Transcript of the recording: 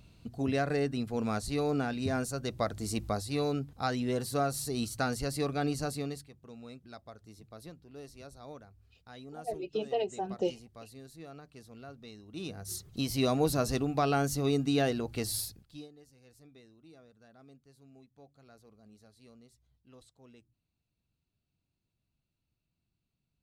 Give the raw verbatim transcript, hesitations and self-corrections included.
Vincule a redes de información, a alianzas de participación, a diversas instancias y organizaciones que promueven la participación. Tú lo decías ahora, hay un asunto de, de participación ciudadana que son las veedurías. Y si vamos a hacer un balance hoy en día de lo que es quienes ejercen veeduría, verdaderamente son muy pocas las organizaciones, los colectivos.